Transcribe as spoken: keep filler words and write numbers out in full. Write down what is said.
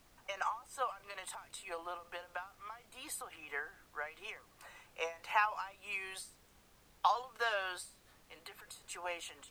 And also, I'm going to talk to you a little bit about my diesel heater right here and how I use all of those in different situations